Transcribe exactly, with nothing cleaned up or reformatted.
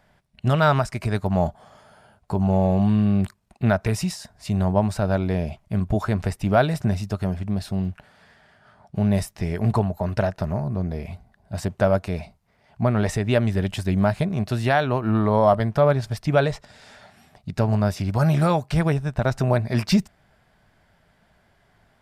No nada más que quede como, como un, una tesis, sino vamos a darle empuje en festivales. Necesito que me firmes un, un, este, un como contrato, ¿no? Donde aceptaba que, bueno, le cedía mis derechos de imagen. Y entonces ya lo, lo aventó a varios festivales. Y todo el mundo va a decir, bueno, ¿y luego qué, güey? Ya te tardaste un buen. El chiste